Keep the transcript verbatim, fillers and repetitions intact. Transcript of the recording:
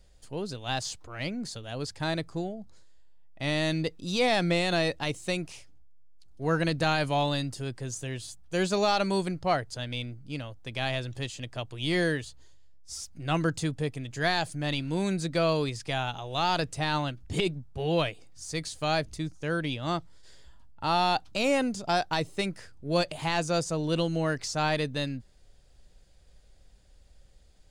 what was it, last spring? So that was kind of cool. And yeah, man, I, I think we're going to dive all into it because there's, there's a lot of moving parts. I mean, you know, the guy hasn't pitched in a couple years. Number two pick in the draft many moons ago. He's got a lot of talent. Big boy. six five, two thirty, huh? Uh, and I, I think what has us a little more excited than